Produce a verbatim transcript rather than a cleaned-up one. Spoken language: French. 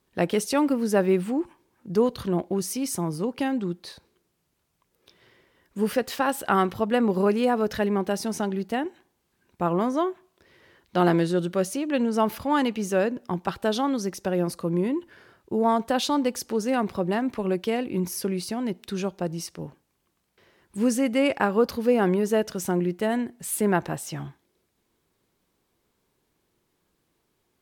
La question que vous avez, vous, d'autres l'ont aussi sans aucun doute. Vous faites face à un problème relié à votre alimentation sans gluten? Parlons-en. Dans la mesure du possible, nous en ferons un épisode en partageant nos expériences communes ou en tâchant d'exposer un problème pour lequel une solution n'est toujours pas dispo. Vous aider à retrouver un mieux-être sans gluten, c'est ma passion.